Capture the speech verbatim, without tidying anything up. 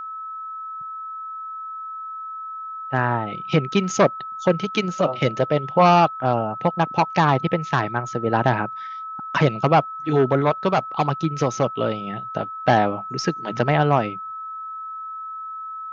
ใช่เห็นกินสดคนที่กินสดเห็นจะเป็นพวกเอ่อพวกนักเพาะกายที่เป็นสายมังสวิรัติอะครับเห็นเขาแบบอยู่บนรถก็แบบเอามากินสดๆเลยอย่างเงี้ยแต่แต่รู้สึกเหมือนจะไม่อร่อย